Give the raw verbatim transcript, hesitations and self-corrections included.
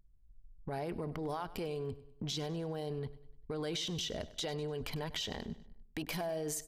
right? We're blocking genuine relationship, genuine connection, because